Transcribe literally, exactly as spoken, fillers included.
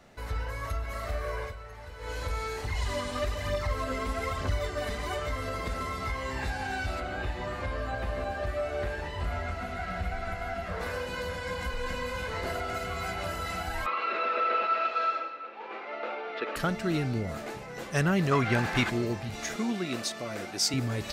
Country and more. And I know young people will be truly inspired to see my